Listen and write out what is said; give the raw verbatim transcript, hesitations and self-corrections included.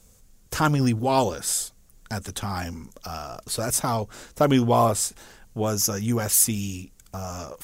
Tommy Lee Wallace at the time. Uh, so that's how Tommy Lee Wallace was a U S C uh,